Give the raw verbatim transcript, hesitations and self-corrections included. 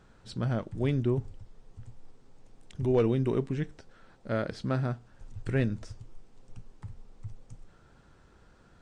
اسمها ويندو، جوه الويندو اوبجكت اسمها print